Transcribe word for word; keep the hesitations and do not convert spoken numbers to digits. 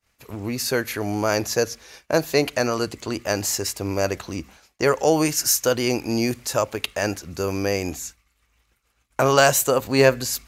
research your mindsets and think analytically and systematically. They're always studying new topic and domains. And last up, we have the